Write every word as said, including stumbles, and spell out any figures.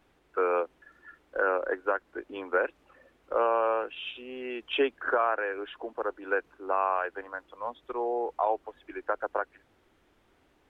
exact invers. Uh, și cei care își cumpără bilet la evenimentul nostru au posibilitatea practic